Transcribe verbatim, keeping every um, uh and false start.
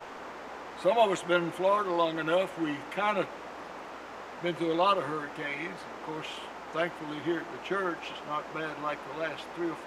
Some of us been in Florida long enough. We kind of been through a lot of hurricanes. Of course, thankfully here at the church, it's not bad like the last three or four